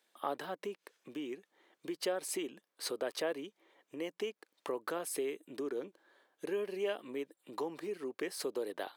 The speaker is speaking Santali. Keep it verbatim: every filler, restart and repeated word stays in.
ᱟᱫᱷᱟᱛᱢᱤᱠ ᱵᱤᱨ, ᱵᱤᱪᱟᱨᱥᱤᱞ, ᱥᱚᱫᱟᱪᱟᱨᱤ, ᱱᱮᱛᱤᱠ, ᱯᱨᱚᱜᱽᱜᱟ ᱥᱮ ᱫᱩᱨᱟᱹᱝ ᱨᱟᱹᱲ ᱨᱮᱭᱟᱜ ᱢᱤᱫ ᱜᱚᱢᱵᱷᱤᱨ ᱨᱩᱯᱮ ᱥᱚᱫᱚᱨ ᱮᱫᱟ ᱾